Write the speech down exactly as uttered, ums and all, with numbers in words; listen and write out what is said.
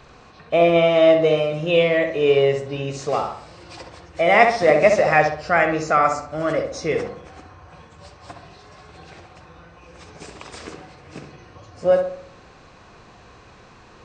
And then here is the slaw. And actually, I guess it has try me sauce on it too. So let